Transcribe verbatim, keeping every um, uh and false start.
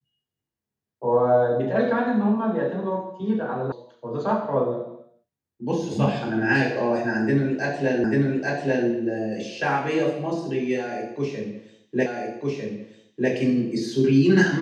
وبيتقال كمان إن هم بيعتمدوا كتير على الوصفات، هو ده صح والّا؟ بُص صح، أنا معاك آه، إحنا عندنا الأكلة عندنا الأكلة ال الشعبية في مصر هي الكشري، لا الكشري، لكن السوريين